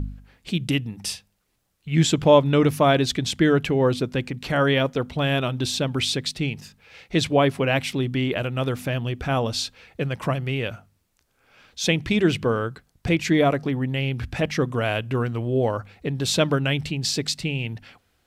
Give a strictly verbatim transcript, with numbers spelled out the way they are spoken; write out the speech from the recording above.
He didn't. Yusupov notified his conspirators that they could carry out their plan on December sixteenth. His wife would actually be at another family palace in the Crimea. Saint Petersburg, patriotically renamed Petrograd during the war, in December nineteen sixteen,